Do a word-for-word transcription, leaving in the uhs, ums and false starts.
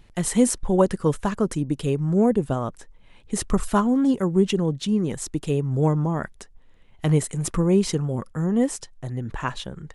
As his poetical faculty became more developed, his profoundly original genius became more marked, and his inspiration more earnest and impassioned.